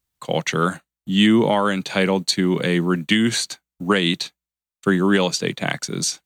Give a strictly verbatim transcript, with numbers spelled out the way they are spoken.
culture, you are entitled to a reduced rate for your real estate taxes.